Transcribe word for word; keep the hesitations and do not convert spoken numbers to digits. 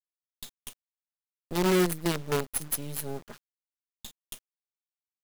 Wednesday bụ etiti izu ụka.